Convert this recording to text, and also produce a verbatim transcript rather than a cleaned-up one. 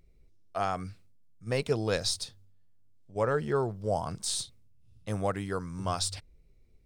um, make a list. What are your wants and what are your must-haves?